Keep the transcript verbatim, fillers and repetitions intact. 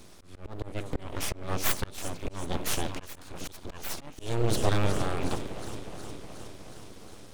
W młodym wieku miał osiem lat, stracił nogę przy presji wszystko. Jemu zbadano na